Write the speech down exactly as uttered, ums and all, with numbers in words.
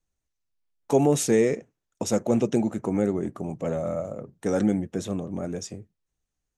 ¿Cómo sé, o sea, cuánto tengo que comer, güey, como para quedarme en mi peso normal y así?